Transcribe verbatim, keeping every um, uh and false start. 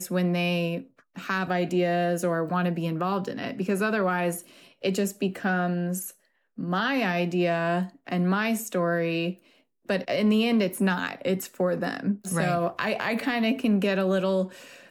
when they have ideas or want to be involved in it, because otherwise it just becomes my idea and my story. But in the end, it's not. It's for them. Right. So I, I kind of can get a little